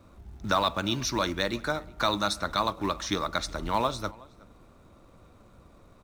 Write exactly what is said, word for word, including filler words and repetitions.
De la península Ibèrica cal destacar la col·lecció de castanyoles de